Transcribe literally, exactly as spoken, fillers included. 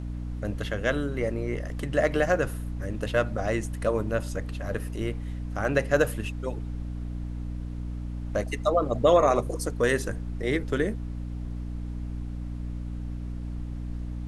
فانت شغال يعني اكيد لاجل هدف، يعني انت شاب عايز تكون نفسك مش عارف ايه، فعندك هدف للشغل، فاكيد طبعا هتدور على فرصة كويسة. ايه بتقول ايه؟